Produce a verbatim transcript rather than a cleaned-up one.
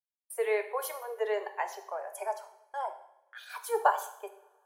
를 보신 분들은 아실 거예요. 제가 정말 아주 맛있게